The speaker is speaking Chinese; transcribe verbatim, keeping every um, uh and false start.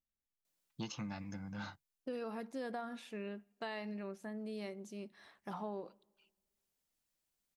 也挺难得的。对，我还记得当时戴那种 三 D 眼镜，然后